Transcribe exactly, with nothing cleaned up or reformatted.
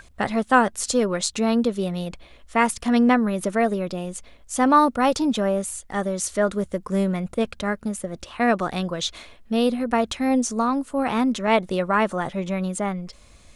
But her thoughts, too, were straying to Viamede, fast-coming memories of earlier days, some all bright and joyous, others filled with the gloom and thick darkness of a terrible anguish, made her by turns long for and dread the arrival at her journey's end.